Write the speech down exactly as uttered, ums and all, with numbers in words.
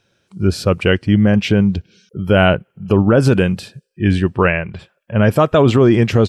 this subject, you mentioned that the resident is your brand. And I thought that was really interesting